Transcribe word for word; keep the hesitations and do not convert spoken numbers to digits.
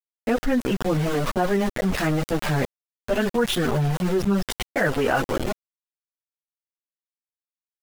No prince equaled him in cleverness and kindness of heart, but unfortunately he was most terribly ugly.